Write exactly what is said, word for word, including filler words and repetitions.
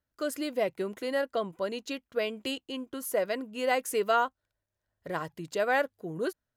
कसली vacuum cleaner कंपनीची twenty into seven गिरायक सेवा? रातीच्या वेळार कोणूच